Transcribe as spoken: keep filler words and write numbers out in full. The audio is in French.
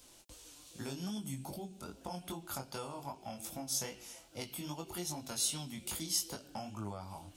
Le nom du groupe Pantocrator en français est une représentation du Christ en gloire.